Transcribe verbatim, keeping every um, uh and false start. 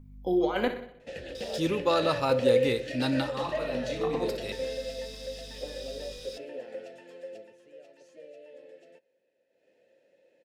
ಒಣ ಕಿರುಬಾಲ ಹಾದ್ಯಾಗೆ ನನ್ನ ಆಪರಂಜಿ ಉಳಿಯುತ್ತದೆ.